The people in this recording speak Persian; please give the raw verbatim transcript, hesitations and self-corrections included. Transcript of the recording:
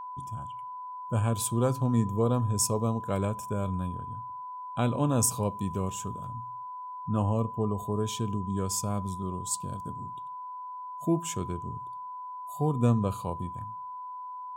بیتر. به هر صورت امیدوارم حسابم غلط در نیاید. الان از خواب بیدار شدم. نهار پلو خورش لوبیا سبز درست کرده بود. خوب شده بود. خوردم و خوابیدم.